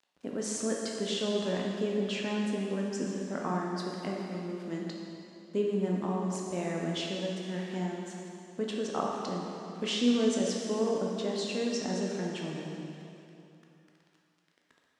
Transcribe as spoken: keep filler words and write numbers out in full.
It was slit to the shoulder and gave entrancing glimpses of her arms with every movement, leaving them almost bare when she lifted her hands, which was often, for she was as full of gestures as a Frenchwoman.